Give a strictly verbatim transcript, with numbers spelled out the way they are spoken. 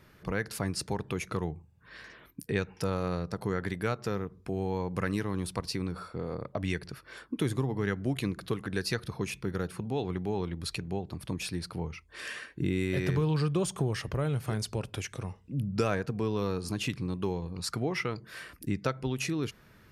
Проект файндспорт точка ру. Это такой агрегатор по бронированию спортивных э, объектов. Ну, то есть, грубо говоря, букинг только для тех, кто хочет поиграть в футбол, волейбол или баскетбол, там, в том числе и сквош. И... Это было уже до сквоша, правильно? файндспорт точка ру. Да, это было значительно до сквоша. И так получилось,